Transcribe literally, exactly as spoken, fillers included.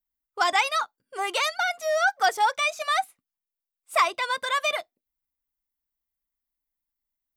話題の無限まんじゅうをご紹介します。埼玉トラベル。